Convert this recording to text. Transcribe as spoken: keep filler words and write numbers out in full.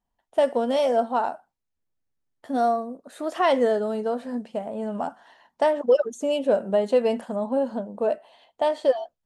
在国内的话，可能蔬菜类的东西都是很便宜的嘛，但是我有心理准备，这边可能会很贵。但是